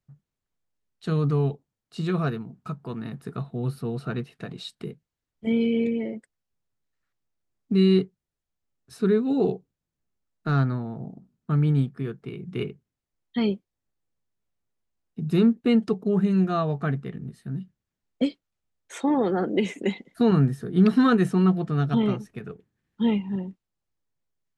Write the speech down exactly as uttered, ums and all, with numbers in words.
ちょうど地上波でも過去のやつが放送されてたりして、ええで、それを、あの、まあ、見に行く予定で、はい。前編と後編が分かれてるんですよね。え、そうなんですね。そうなんですよ。今までそんなことなかっはい。たんですけど、はいはい。